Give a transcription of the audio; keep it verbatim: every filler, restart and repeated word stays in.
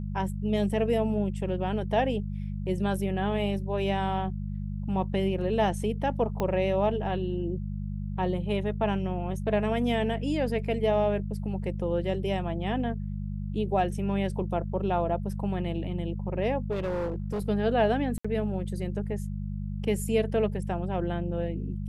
has- me han servido mucho, los voy a anotar y es más de una vez voy a como a pedirle la cita por correo al, al, al jefe para no esperar a mañana y yo sé que él ya va a ver pues como que todo ya el día de mañana. Igual sí me voy a disculpar por la hora pues como en el, en el correo, pero tus consejos la verdad me han servido mucho. Siento que es, que es cierto lo que estamos hablando y